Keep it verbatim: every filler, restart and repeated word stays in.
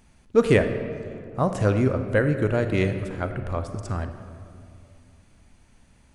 Look here, I'll tell you a very good idea of how to pass the time.